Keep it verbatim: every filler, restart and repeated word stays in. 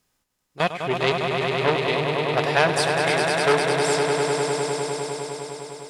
Not related to coding, but hands-free focus.